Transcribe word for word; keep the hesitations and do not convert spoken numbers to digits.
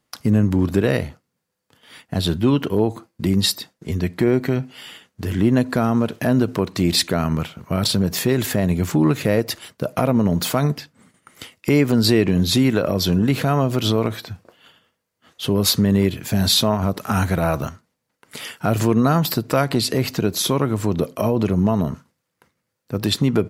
in een boerderij. En ze doet ook dienst in de keuken, de linnenkamer en de portierskamer, waar ze met veel fijne gevoeligheid de armen ontvangt, evenzeer hun zielen als hun lichamen verzorgt, zoals meneer Vincent had aangeraden. Haar voornaamste taak is echter het zorgen voor de oudere mannen. Dat is niet